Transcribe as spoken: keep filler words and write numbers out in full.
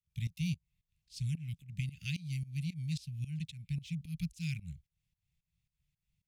प्रीति سٲنۍ لۄکٕٹ بیٚنہِ آیہِ ییٚمہِ ؤرۍ یہِ مِس وٲرلڈ چیمپینشپ باپتھ ژارنہٕ